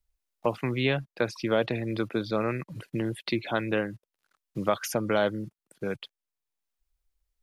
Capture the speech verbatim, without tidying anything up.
Hoffen wir, dass sie weiterhin so besonnen und vernünftig handeln und wachsam bleiben wird.